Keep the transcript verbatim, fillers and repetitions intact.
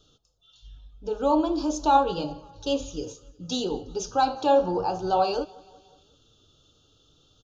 The Roman historian Cassius Dio described Turbo as loyal,